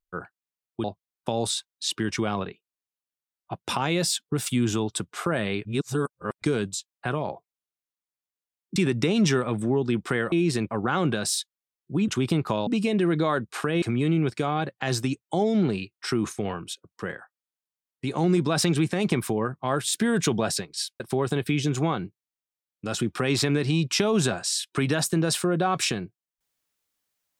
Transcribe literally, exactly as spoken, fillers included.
with false spirituality. A pious refusal to pray for goods at all. See, the danger of worldly prayer is and around us, which we can call, begin to regard prayer, communion with God, as the only true forms of prayer. The only blessings we thank Him for are spiritual blessings, set forth in Ephesians one. Thus we praise Him that He chose us, predestined us for adoption.